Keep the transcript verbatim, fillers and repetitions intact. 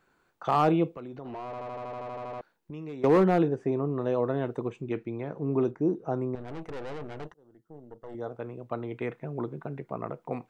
காரிய பலிதமா. நீங்கள் எவ்வளோ நாள் இதை செய்யணும்னு நிறைய உடனே அடுத்த கொஸ்டின் கேட்பீங்க. உங்களுக்கு நீங்கள் நினைக்கிற வேலை நடக்கிற வரைக்கும் இந்த பரிகாரத்தை நீங்கள் பண்ணிக்கிட்டே இருக்கேன், உங்களுக்கு கண்டிப்பாக நடக்கும்.